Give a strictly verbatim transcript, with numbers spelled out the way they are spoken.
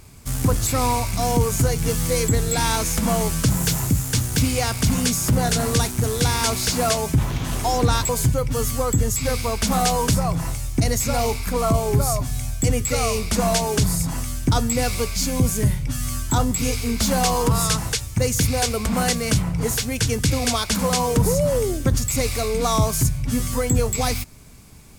Patron O's are your favorite loud smoke. V I P smelling like a loud show. All our strippers working stripper pose. And it's no clothes, anything goes. I'm never choosing, I'm getting chose. They smell the money, it's reeking through my clothes. But you take a loss, you bring your wife